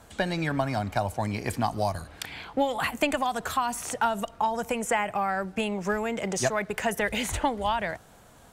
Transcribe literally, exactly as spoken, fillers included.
spending your money on California if not water? Well, think of all the costs of all the things that are being ruined and destroyed yep. because there is no water.